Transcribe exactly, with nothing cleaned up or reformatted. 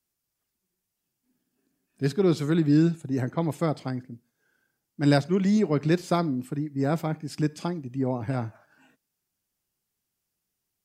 Det skal du selvfølgelig vide, fordi han kommer før trængslen. Men lad os nu lige rykke lidt sammen, fordi vi er faktisk lidt trængt i de år her.